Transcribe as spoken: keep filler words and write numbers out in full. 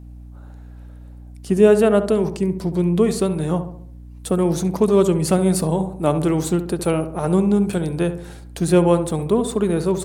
기대하지 않았던 웃긴 부분도 있었네요. 저는 웃음 코드가 좀 이상해서 남들 웃을 때 잘 안 웃는 편인데 두세 번 정도 소리내서 웃었습니다.